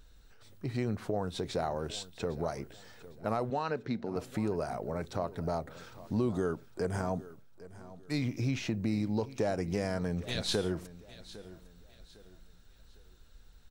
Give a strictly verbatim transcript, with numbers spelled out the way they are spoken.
between four and six hours to write. And I wanted people to feel that when I talked about Luger and how he, he should be looked at again and yes. considered.